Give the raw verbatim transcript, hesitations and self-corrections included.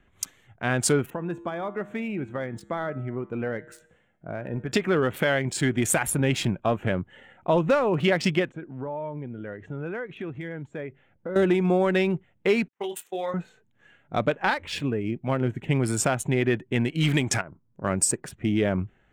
And so from this biography, he was very inspired, and he wrote the lyrics, uh, in particular referring to the assassination of him. Although he actually gets it wrong in the lyrics. In the lyrics, you'll hear him say, early morning, April fourth. Uh, but actually, Martin Luther King was assassinated in the evening time, around six p.m.